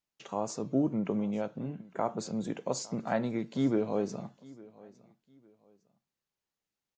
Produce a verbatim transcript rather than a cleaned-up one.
Straße Buden dominierten, gab es im Südosten einige Giebelhäuser.